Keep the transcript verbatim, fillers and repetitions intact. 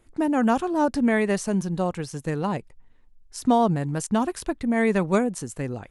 Men are not allowed to marry their sons and daughters as they like. Small men must not expect to marry their words as they like.